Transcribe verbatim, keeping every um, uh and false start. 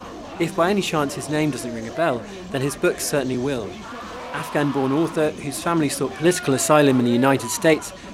If by any chance his name doesn't ring a bell, then his book certainly will. Afghan-born author whose family sought political asylum in the United States